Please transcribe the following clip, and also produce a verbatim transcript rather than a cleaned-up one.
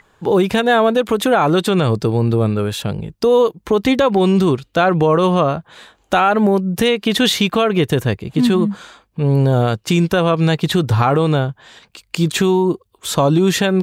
ওইখানে আমাদের প্রচুর আলোচনা হতো বন্ধু বান্ধবের সঙ্গে। তো প্রতিটা বন্ধুর তার বড় হওয়া, তার মধ্যে কিছু শিকড় গেঁথে থাকে, কিছু চিন্তা ভাবনা, কিছু ধারণা, কিছু সলিউশন